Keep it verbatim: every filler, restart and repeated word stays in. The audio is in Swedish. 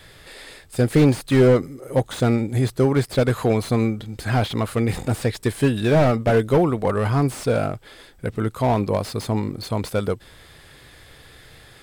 Sen finns det ju också en historisk tradition som härstammar från nittonhundrasextiofyra, Barry Goldwater och hans eh, republikan då, alltså som, som ställde upp.